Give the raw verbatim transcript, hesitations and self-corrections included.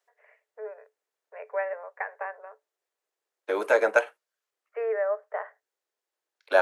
me cuelgo cantando. ¿Te gusta cantar? Sí, me gusta.